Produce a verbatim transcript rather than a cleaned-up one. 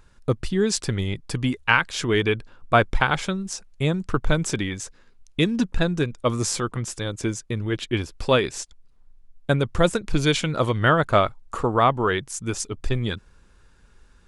appears to me to be actuated by passions and propensities independent of the circumstances in which it is placed, and the present position of America corroborates this opinion.